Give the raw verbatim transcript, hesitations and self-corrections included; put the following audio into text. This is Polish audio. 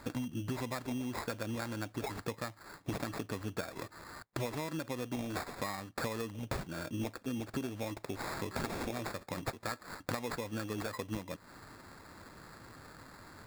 dużo bardziej miejsca Damiana na Pierwistoka, niż nam się to wydaje. Pozorne podobieństwa teologiczne niektórych wątków chrześcijaństwa w końcu, tak? Prawosławnego i zachodniego.